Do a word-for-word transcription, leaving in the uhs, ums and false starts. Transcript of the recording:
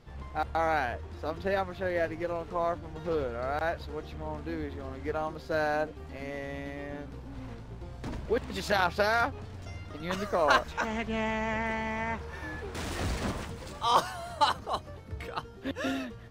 Alright, so I'm gonna, I'm gonna show you how to get on a car from the hood, alright? So what you're gonna do is you're gonna get on the side and which is south south and you're in the car. Oh god.